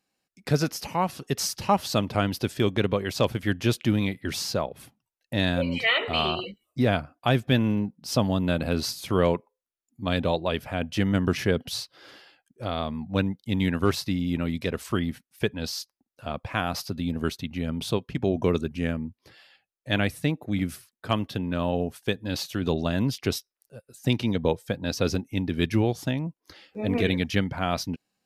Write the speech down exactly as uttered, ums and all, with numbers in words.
because it's tough. It's tough sometimes to feel good about yourself if you're just doing it yourself. And it can be. Uh, yeah, I've been someone that has throughout my adult life had gym memberships. Um, when in university, you know, you get a free fitness uh, pass to the university gym. So people will go to the gym. And I think we've come to know fitness through the lens, just thinking about fitness as an individual thing, mm-hmm. and getting a gym pass and